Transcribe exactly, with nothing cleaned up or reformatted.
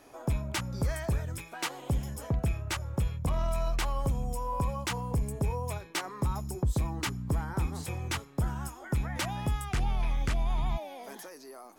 Yeah. Where them friends at? Oh, oh, oh, oh, oh, I got my boots on the ground. Boots on the ground. Yeah, yeah, yeah. Fantasia, y'all.